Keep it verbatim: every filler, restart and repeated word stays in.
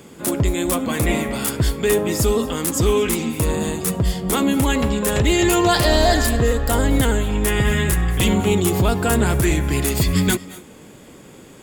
Putting a weapon neighbor, baby, so I'm sorry. Mami mwandi na niluwa ejile kanya ine. Limbini fwaka na baby refi.